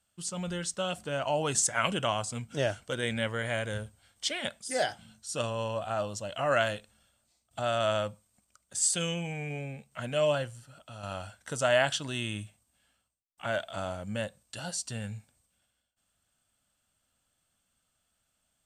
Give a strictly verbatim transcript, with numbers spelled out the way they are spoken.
some of their stuff that always sounded awesome, yeah, but they never had a chance. Yeah. So I was like, all right, uh, soon I know I've, uh, cause I actually, I, uh, met Dustin